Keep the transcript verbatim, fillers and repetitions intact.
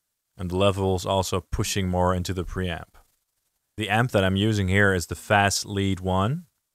And the level is also pushing more into the preamp. The amp that I'm using here is the Fast Lead one.